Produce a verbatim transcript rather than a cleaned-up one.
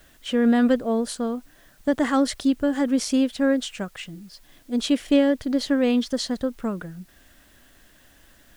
She remembered also that the housekeeper had received her instructions, and she feared to disarrange the settled program.